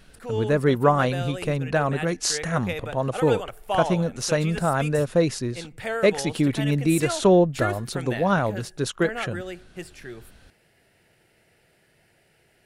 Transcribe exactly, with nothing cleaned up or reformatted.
and with every rhyme he came down a great stamp upon a foot, cutting at the same time their faces, executing indeed a sword dance of the wildest description.